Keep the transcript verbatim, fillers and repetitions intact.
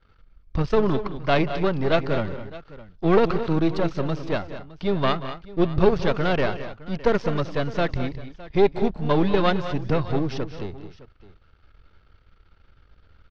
फसवणूक दायित्व निराकरण, ओळख चोरीच्या समस्या किंवा उद्भवू शकणाऱ्या इतर समस्यांसाठी हे खूप मौल्यवान सिद्ध होऊ शकते।